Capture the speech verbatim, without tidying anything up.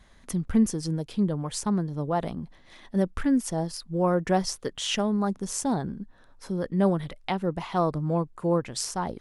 and princes in the kingdom were summoned to the wedding, and the princess wore a dress that shone like the sun, so that no one had ever beheld a more gorgeous sight.